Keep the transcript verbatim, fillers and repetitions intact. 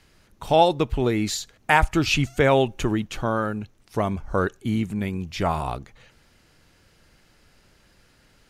called the police after she failed to return from her evening jog.